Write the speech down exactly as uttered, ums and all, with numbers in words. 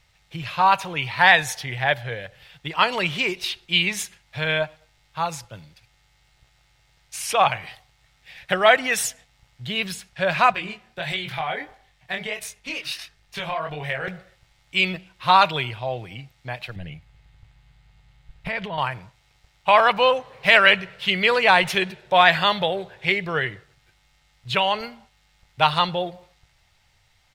He heartily has to have her. The only hitch is her husband. So, Herodias gives her hubby the heave-ho and gets hitched to horrible Herod in hardly holy matrimony. Headline: Horrible Herod humiliated by humble Hebrew. John, the humble,